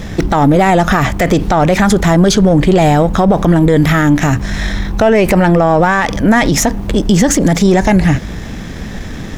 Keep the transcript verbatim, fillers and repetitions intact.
ติดต่อไม่ได้แล้วค่ะแต่ติดต่อได้ครั้งสุดท้ายเมื่อชั่วโมงที่แล้วเขาบอกกำลังเดินทางค่ะก็เลยกำลังรอว่าน่าอีกสักอีกสักสิบนาทีแล้วกันค่ะ